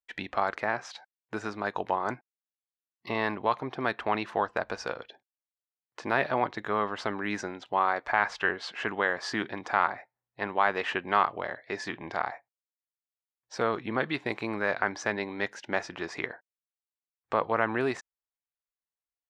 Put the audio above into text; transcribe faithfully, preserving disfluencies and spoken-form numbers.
H B podcast. This is Michael Bond, and welcome to my twenty-fourth episode. Tonight I want to go over some reasons why pastors should wear a suit and tie, and why they should not wear a suit and tie. So you might be thinking that I'm sending mixed messages here, but what I'm really